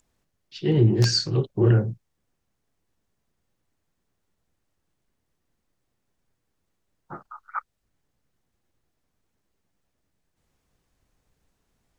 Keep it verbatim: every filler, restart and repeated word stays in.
Que isso, loucura.